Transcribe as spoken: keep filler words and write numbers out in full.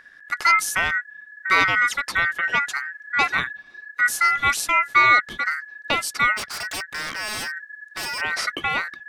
Perhaps uh, Biden has returned from winter weather and seen herself very pretty as to her support.